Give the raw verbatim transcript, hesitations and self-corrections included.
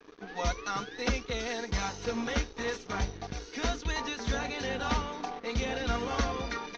what I'm thinking. Got to make this right, cause we're just dragging it on and getting along.